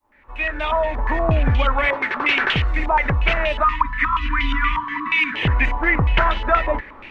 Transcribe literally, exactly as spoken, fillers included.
In the old school, what raised me. Seem like the fans always come when you don't need. The streets fucked up.